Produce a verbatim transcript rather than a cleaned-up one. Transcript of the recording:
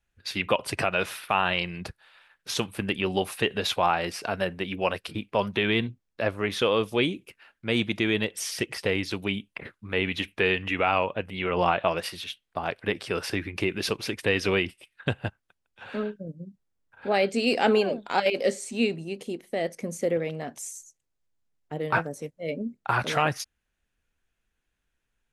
So you've got to kind of find something that you love fitness wise and then that you want to keep on doing every sort of week. Maybe doing it six days a week, maybe just burned you out and you were like, oh, this is just like ridiculous. Who can keep this up six days a week? Mm. Why do you, I mean, I'd assume you keep fit considering that's, I don't know I, if that's your thing. I try Like, to